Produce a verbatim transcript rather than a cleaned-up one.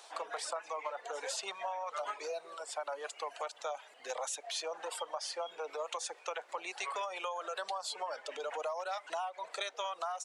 Conversando con el progresismo, también se han abierto puertas de recepción de información desde otros sectores políticos y lo valoremos en su momento, pero por ahora nada concreto, nada